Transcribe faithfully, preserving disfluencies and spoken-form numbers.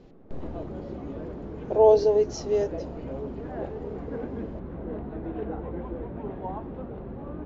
розовый цвет